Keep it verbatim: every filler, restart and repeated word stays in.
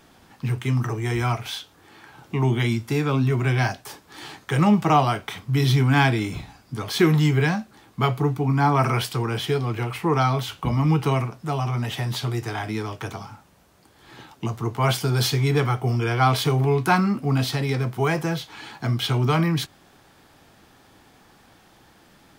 Joaquim Rubió i Ors, lo gaiter del Llobregat, que en un pròleg visionari del seu llibre va propugnar la restauració dels Jocs Florals com a motor de la renaixença literària del català. La proposta de seguida va congregar al seu voltant una sèrie de poetes amb pseudònims